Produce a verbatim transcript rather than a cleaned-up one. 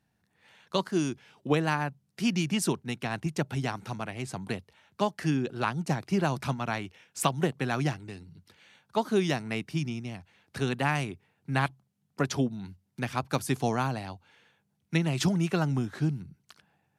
ก็คือเวลาที่ดีที่สุดในการที่จะพยายามทำอะไรให้สำเร็จก็คือหลังจากที่เราทำอะไรสำเร็จไปแล้วอย่างหนึ่งก็คืออย่างในที่นี้เนี่ยเธอได้นัดประชุมนะครับกับ Sephora แล้วในๆช่วงนี้กำลังมือขึ้น